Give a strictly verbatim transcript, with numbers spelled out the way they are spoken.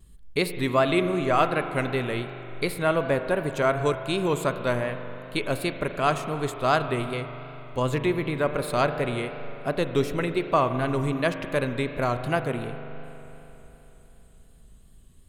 ਇਸ ਦੀਵਾਲੀ ਨੂੰ ਯਾਦ ਰੱਖਣ ਦੇ ਲਈ ਇਸ ਨਾਲੋਂ ਬਿਹਤਰ ਵਿਚਾਰ ਹੋਰ ਕੀ ਹੋ ਸਕਦਾ ਹੈ ਕਿ ਅਸੀਂ ਪ੍ਰਕਾਸ਼ ਨੂੰ ਵਿਸਤਾਰ ਦੇਈਏ, ਪੋਜ਼ਿਟਿਵਿਟੀ ਦਾ ਪ੍ਰਸਾਰ ਕਰੀਏ ਅਤੇ ਦੁਸ਼ਮਣੀ ਦੀ ਭਾਵਨਾ ਨੂੰ ਹੀ ਨਸ਼ਟ ਕਰਨ ਦੀ ਪ੍ਰਾਰਥਨਾ ਕਰੀਏ।